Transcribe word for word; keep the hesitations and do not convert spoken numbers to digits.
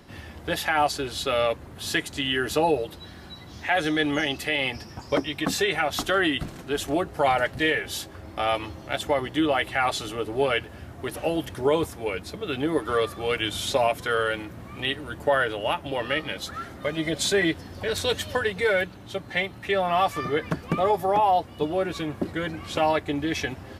This house is uh, sixty years old, hasn't been maintained, but you can see how sturdy this wood product is. Um, that's why we do like houses with wood, with old growth wood. Some of the newer growth wood is softer and it requires a lot more maintenance. But you can see this looks pretty good. Some paint peeling off of it, but overall the wood is in good, solid condition.